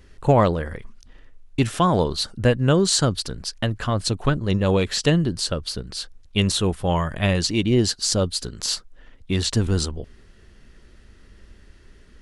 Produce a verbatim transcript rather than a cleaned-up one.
Corollary. It follows that no substance, and consequently no extended substance, insofar as it is substance, is divisible.